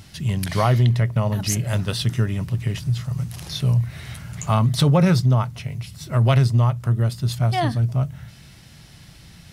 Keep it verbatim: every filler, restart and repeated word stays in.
in driving technology Absolutely. And the security implications from it. So, um, so what has not changed, or what has not progressed as fast yeah. as I thought?